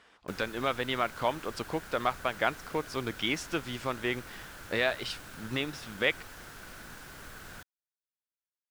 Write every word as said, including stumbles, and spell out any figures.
Und dann immer, wenn jemand kommt und so guckt, dann macht man ganz kurz so eine Geste, wie von wegen, ja, ich nehme es weg.